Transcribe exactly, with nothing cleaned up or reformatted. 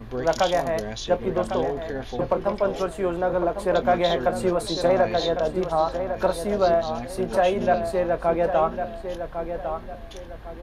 रखा गया है, जबकि दोस्तों प्रथम पंचवर्षीय योजना का लक्ष्य रखा गया है कृषि व सिंचाई रखा गया था। जी हाँ, कृषि व सिंचाई लक्ष्य रखा गया था।